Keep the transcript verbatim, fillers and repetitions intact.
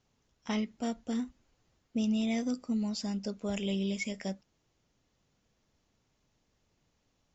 Al Papa, venerado como santo por la Iglesia católica.